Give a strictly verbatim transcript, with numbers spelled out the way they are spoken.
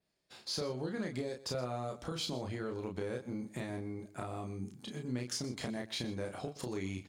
So we're going to get uh, personal here a little bit and, and um, make some connection that hopefully